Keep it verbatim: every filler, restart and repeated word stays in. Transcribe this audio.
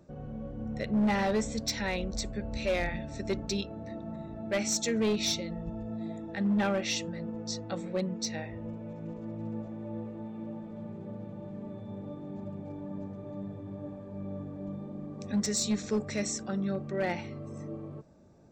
that now is the time to prepare for the deep restoration and nourishment of winter. And as you focus on your breath,